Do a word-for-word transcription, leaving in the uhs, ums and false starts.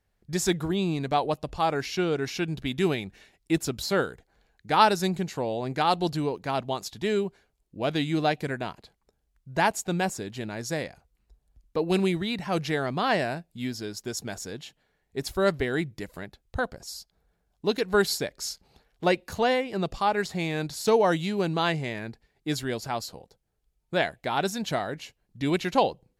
disagreeing about what the potter should or shouldn't be doing. It's absurd. God is in control, and God will do what God wants to do, whether you like it or not. That's the message in Isaiah. But when we read how Jeremiah uses this message, it's for a very different purpose. Look at verse six. Like clay in the potter's hand, so are you in my hand, Israel's household. There, God is in charge. Do what you're told.